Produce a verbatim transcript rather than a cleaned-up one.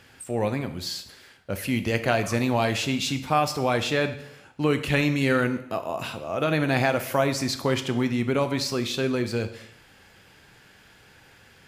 for, I think it was a few decades anyway. She she passed away. She had leukemia, and uh, I don't even know how to phrase this question with you, but obviously she leaves a